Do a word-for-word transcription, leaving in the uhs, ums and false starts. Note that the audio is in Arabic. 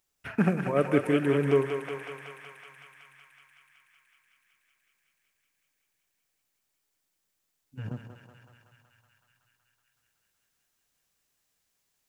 مؤدي في اليومين دول.